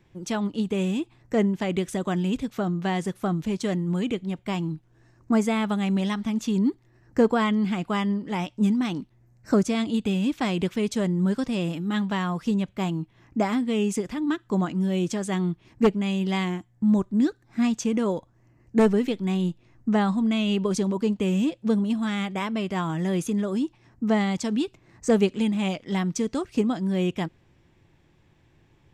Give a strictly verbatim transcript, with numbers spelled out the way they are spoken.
Trong y tế, cần phải được Sở Quản lý Thực phẩm và Dược phẩm phê chuẩn mới được nhập cảnh. Ngoài ra, vào ngày mười lăm tháng chín, cơ quan hải quan lại nhấn mạnh khẩu trang y tế phải được phê chuẩn mới có thể mang vào khi nhập cảnh, đã gây sự thắc mắc của mọi người cho rằng việc này là một nước hai chế độ. Đối với việc này, vào hôm nay, Bộ trưởng Bộ Kinh tế Vương Mỹ Hoa đã bày tỏ lời xin lỗi và cho biết do việc liên hệ làm chưa tốt khiến mọi người cảm